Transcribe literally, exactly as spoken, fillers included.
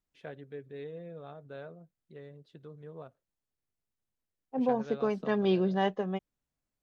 chá de bebê lá dela, e aí a gente dormiu lá. É O chá bom ser com entre revelação, na amigos, verdade. né? Também.